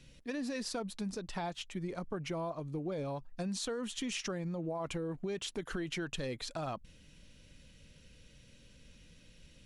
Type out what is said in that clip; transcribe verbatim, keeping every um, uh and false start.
It is a substance attached to the upper jaw of the whale and serves to strain the water which the creature takes up.